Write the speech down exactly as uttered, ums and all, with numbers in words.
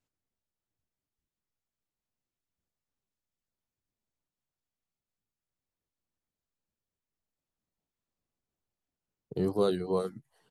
Je vois, je vois.